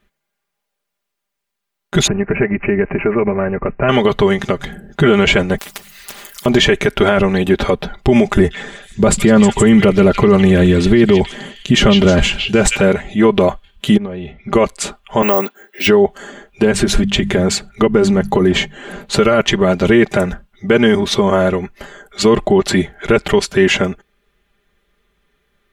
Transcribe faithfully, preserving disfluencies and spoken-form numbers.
Köszönjük a segítséget és az adományokat támogatóinknak, különösen neki. Andis egy kettő három négy öt hat, Pumukli, Bastiano Coimbra de la Coloniai az Védó, Kis András, Dester, Joda, Kínai, Gac, Hanan, Zsó, Dances with Chickens, Gabez Mekkolis, Sir Archibald a Réten, Benő huszonhárom, Zorkóci, Retro Station,